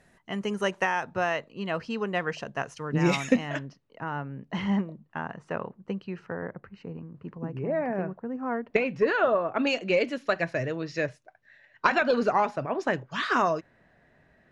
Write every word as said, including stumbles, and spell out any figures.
and things like that. But, you know, he would never shut that store down. Yeah. And um, and uh, so thank you for appreciating people like yeah. him. They work really hard. They do. I mean, yeah, it just, like I said, it was just, I thought it was awesome. I was like, wow.